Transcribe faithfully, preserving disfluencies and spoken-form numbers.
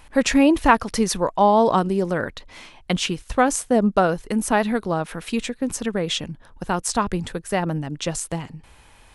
Her trained faculties were all on the alert, and she thrust them both inside her glove for future consideration without stopping to examine them just then.